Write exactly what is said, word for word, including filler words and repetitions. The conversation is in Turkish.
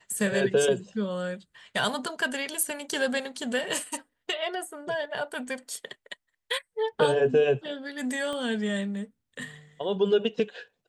Evet, Severek evet. çalışıyorlar. Ya anladığım kadarıyla seninki de benimki de en azından hani Atatürk Evet, evet. anlamında böyle diyorlar yani. Ama bunda bir tık